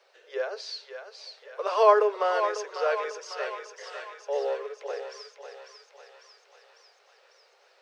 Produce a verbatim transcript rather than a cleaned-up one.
Yes, yes, yes. But the heart of man is exactly the same all over the place.